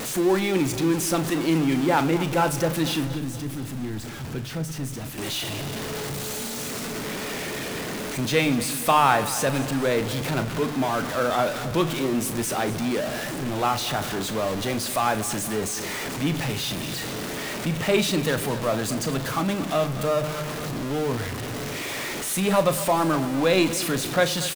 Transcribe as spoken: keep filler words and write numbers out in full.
for you and he's doing something in you. And yeah, maybe God's definition of good is different from yours, but trust his definition. In James five, seven through eight, he kind of bookmark or uh, bookends this idea in the last chapter as well. In James five, it says this: be patient. Be patient, therefore, brothers, until the coming of the Lord. See how the farmer waits for his precious